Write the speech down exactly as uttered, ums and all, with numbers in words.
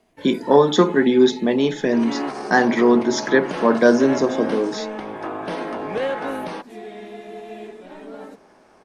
He also produced many films and wrote the script for dozens of others.